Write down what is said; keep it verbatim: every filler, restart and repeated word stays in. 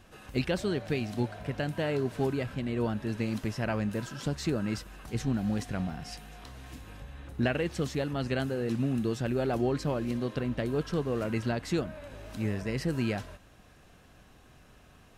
El caso de Facebook, que tanta euforia generó antes de empezar a vender sus acciones, es una muestra más. La red social más grande del mundo salió a la bolsa valiendo treinta y ocho dólares la acción, y desde ese día